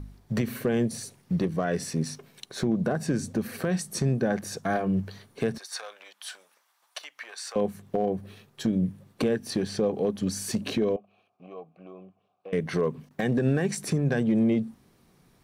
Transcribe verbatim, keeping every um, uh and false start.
different devices. So that is the first thing that I'm here to tell you, to keep yourself or to get yourself or to secure your Bloom AirDrop. And the next thing that you need